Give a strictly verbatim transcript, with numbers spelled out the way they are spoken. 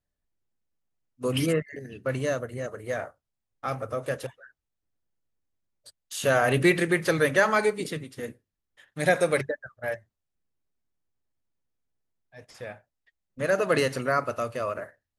बोलिए। बढ़िया बढ़िया बढ़िया। आप बताओ क्या चल रहा है। अच्छा, रिपीट रिपीट चल रहे हैं क्या हम आगे पीछे पीछे? मेरा तो बढ़िया चल रहा है। अच्छा। मेरा तो बढ़िया चल रहा है, आप बताओ क्या हो रहा है।